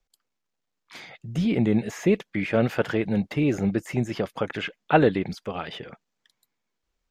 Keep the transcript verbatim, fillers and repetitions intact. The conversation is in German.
Die in den Seth-Büchern vertretenen Thesen beziehen sich auf praktisch alle Lebensbereiche.